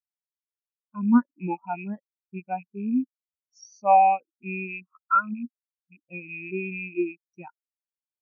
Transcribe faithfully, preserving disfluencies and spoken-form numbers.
Ahmad Mohamed Ibrahim, Saw Ean Ang, and Lim Wee Kiak.